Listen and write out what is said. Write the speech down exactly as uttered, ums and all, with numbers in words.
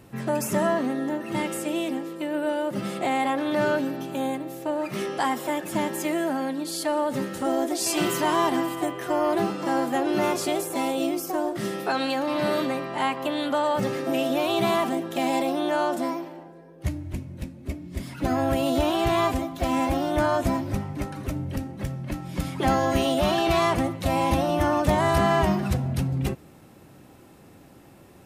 Closer in the backseat of your Rover that I know you can't afford. Bite that tattoo on your shoulder. Pull the sheets right off the corner of the mattress that you stole from your roommate back in Boulder. We ain't ever getting older. No, we ain't ever getting older. No, we ain't ever getting older.